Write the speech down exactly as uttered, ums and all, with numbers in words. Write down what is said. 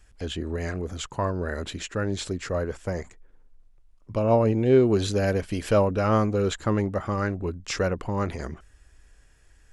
As he ran with his comrades, he strenuously tried to think. But all he knew was that if he fell down, those coming behind would tread upon him.